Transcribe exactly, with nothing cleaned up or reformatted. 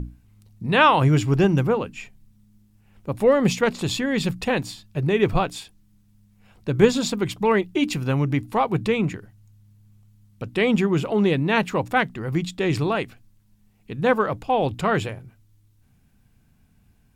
Now he was within the village. Before him stretched a series of tents and native huts. The business of exploring each of them would be fraught with danger. But danger was only a natural factor of each day's life. It never appalled Tarzan.